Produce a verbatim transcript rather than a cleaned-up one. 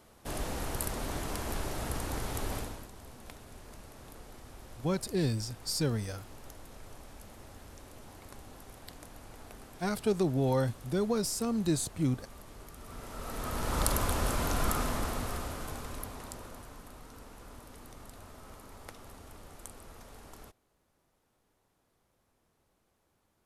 What is Syria? After the war, there was some dispute